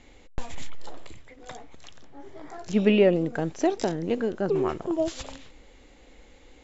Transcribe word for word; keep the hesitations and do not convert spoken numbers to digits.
юбилейный концерт олега газманова